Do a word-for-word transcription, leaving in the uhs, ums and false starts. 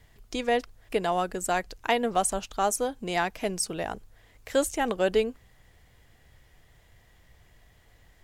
die Welt, genauer gesagt eine Wasserstraße, näher kennenzulernen. Christian Rödding